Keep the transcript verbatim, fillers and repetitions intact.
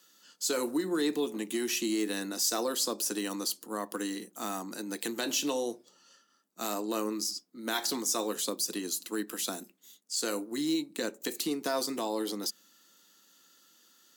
So we were able to negotiate in a seller subsidy on this property, um, and the conventional uh, loans maximum seller subsidy is three percent. So we got fifteen thousand dollars in a